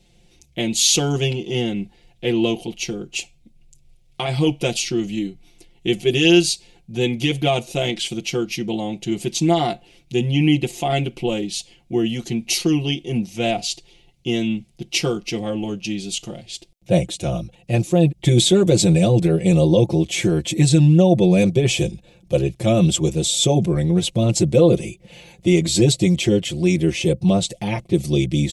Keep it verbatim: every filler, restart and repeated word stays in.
and serving in a local church. I hope that's true of you. If it is, then give God thanks for the church you belong to. If it's not, then you need to find a place where you can truly invest in the church of our Lord Jesus Christ. Thanks, Tom. And friend, to serve as an elder in a local church is a noble ambition, but it comes with a sobering responsibility. The existing church leadership must actively be